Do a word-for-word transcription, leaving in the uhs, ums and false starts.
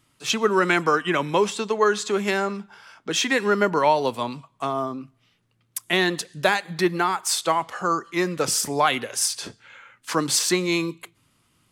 She would remember, you know, most of the words to a hymn, but she didn't remember all of them. Um, and that did not stop her in the slightest from singing